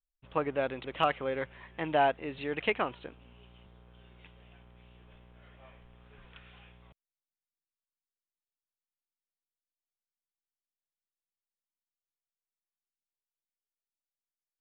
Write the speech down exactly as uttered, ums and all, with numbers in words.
plug that into the calculator, and that is your decay constant.